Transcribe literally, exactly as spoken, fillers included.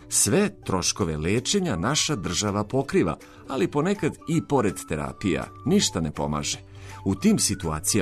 Sve troškove liječenja naša država pokriva, ali ponekad i pored terapija ništa ne pomaže. U tim situacijama